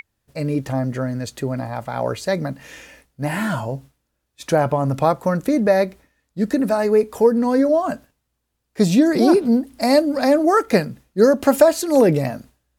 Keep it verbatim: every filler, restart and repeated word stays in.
anytime during this two and a half hour segment. Now, strap on the popcorn feed bag. You can evaluate Corden all you want because you're yeah. eating and, and working. You're a professional again.